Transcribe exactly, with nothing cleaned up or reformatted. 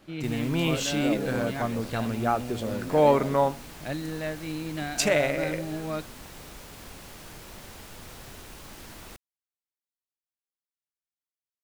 i nemici, eh, quando chiamano gli altri usano il corno. C'è...